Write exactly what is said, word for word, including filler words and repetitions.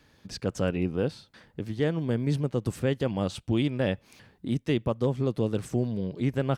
τις κατσαρίδες. Βγαίνουμε εμείς με τα τουφέκια μας που είναι είτε η παντόφλα του αδερφού μου, είτε ένα